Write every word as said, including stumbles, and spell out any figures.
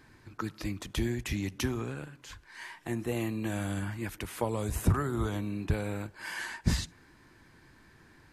a good thing to do till you do it. And then uh, you have to follow through and uh,